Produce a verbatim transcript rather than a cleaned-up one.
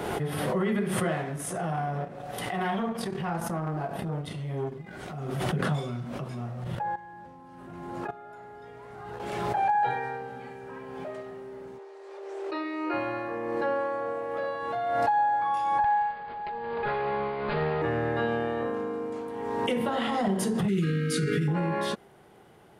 or even friends. Uh, and I hope to pass on that feeling to you of the color of love. If I had to paint a picture